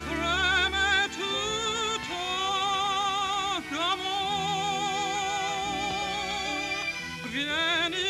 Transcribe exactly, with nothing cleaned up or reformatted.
Vieni